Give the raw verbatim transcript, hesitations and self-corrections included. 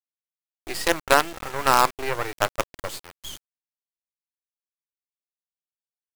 i s'empren en una àmplia varietat d'aplicacions.